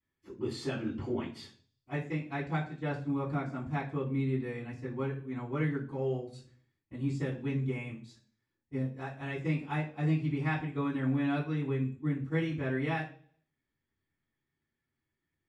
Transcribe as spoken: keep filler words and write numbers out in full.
with seven points. I think I talked to Justin Wilcox on Pac twelve Media Day, and I said, "What you know? What are your goals?" And he said, "Win games." And I, and I think I, I think he'd be happy to go in there and win ugly, win win pretty, better yet.